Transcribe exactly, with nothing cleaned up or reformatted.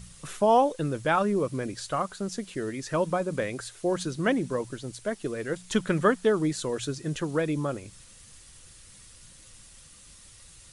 A fall in the value of many stocks and securities held by the banks forces many brokers and speculators to convert their resources into ready money.